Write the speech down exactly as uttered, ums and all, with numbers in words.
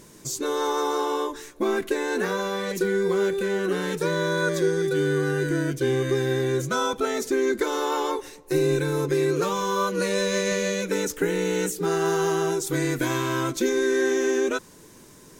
Snow, what can I do? What can I do to do? There's no place to go. It'll be lonely this Christmas without you.